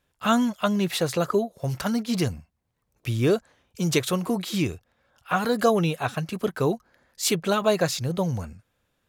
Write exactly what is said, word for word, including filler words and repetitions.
आं आंनि फिसाज्लाखौ हमथानो गिदों। बियो इन्जेक्सनखौ गियो आरो गावनि आखान्थिफोरखौ सिबद्लाबायगासिनो दंमोन।